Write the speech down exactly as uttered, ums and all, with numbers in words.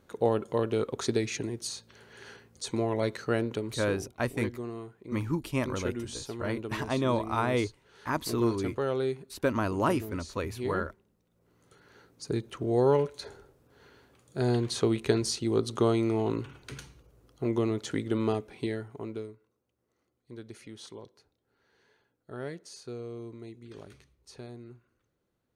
or or the oxidation. It's it's more like random. Because so I think, I mean, who can't relate to this, right? I know I absolutely spent my life in a place here. where... So it worked, and so we can see what's going on. I'm gonna tweak the map here on the in the diffuse slot. All right, so maybe like ten.